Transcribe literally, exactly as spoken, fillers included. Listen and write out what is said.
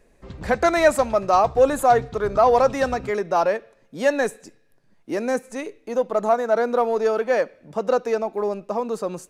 ಘಟನೆಯ ಸಂಬಂಧ ಪೊಲೀಸ್ ಆಯುಕ್ತರಿಂದ ವರದಿಯನ್ನ ಕೇಳಿದ್ದಾರೆ N S G. N S G ಇದು ಪ್ರಧಾನಿ ನರೇಂದ್ರ ಮೋದಿ ಅವರಿಗೆ ಭದ್ರತೆಯನ್ನು ಕೊಡುವಂತಹ ಒಂದು ಸಂಸ್ಥೆ.